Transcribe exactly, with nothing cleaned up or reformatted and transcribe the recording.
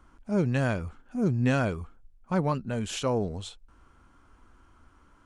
Oh no, oh no, I want no souls.